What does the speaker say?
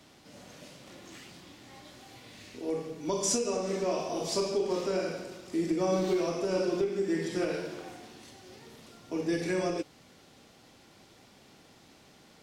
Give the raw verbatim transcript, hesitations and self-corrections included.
और मकसद आने का आप सबको पता है, ईदगाह में कोई आता है तो उधर भी देखता है और देखने वाले